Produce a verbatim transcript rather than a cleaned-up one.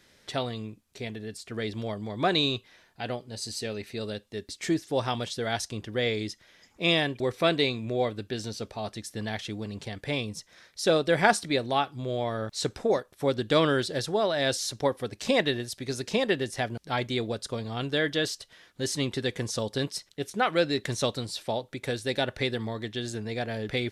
telling candidates to raise more and more money, I don't necessarily feel that it's truthful how much they're asking to raise. And we're funding more of the business of politics than actually winning campaigns. So there has to be a lot more support for the donors as well as support for the candidates, because the candidates have no idea what's going on. They're just listening to the consultants. It's not really the consultants' fault because they got to pay their mortgages and they got to pay